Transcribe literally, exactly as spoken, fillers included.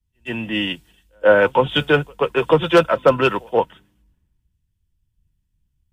in the uh, Constituent, Constituent Assembly report.